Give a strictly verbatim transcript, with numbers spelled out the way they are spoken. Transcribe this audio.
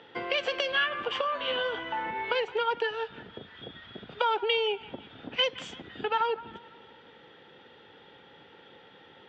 It's a thing I perform here, but it's not uh, about me. It's about